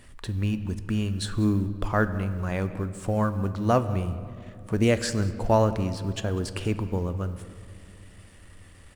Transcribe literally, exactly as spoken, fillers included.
to meet with beings who, pardoning my outward form, would love me for the excellent qualities which I was capable of unfolding.